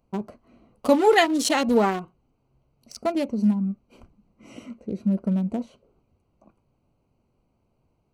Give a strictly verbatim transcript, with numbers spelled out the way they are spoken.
Tak? Komura mi siadła! Skąd ja to znam? To jest mój komentarz.